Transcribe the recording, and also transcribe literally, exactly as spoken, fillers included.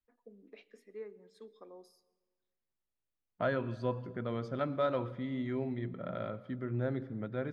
لهم ضحك سريع ينسوه خلاص. ايوه بالظبط كده. ويا سلام بقى لو في يوم يبقى في برنامج في المدارس